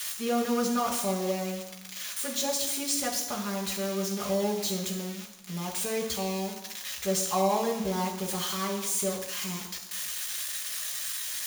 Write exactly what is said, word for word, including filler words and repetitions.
The owner was not forwarding. For just a few steps behind her was an old gentleman, not very tall, dressed all in black with a high silk hat.